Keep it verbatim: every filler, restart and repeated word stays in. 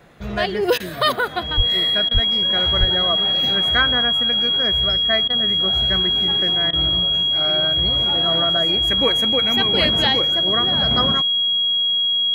Malu. Eh, satu lagi kalau kau nak jawab. Sekarang dah rasa lega ke? Sebab Kai kan dah digosipkan bercinta dengan uh, ni dengan orang lain. Sebut, sebut nama. Sebut, sebut. Orang tak tahu nama.